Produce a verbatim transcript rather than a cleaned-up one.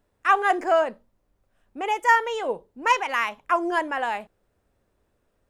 เอาเงินคืนเมเนเจอร์ไม่อยู่ไม่เป็นไรเอาเงินมาเลย